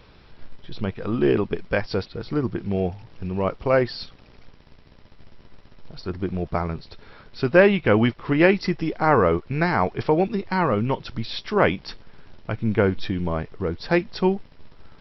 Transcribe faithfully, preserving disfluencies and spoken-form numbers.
Just make it a little bit better, so it's a little bit more in the right place. That's a little bit more balanced. So there you go, we've created the arrow. Now, if I want the arrow not to be straight, I can go to my rotate tool,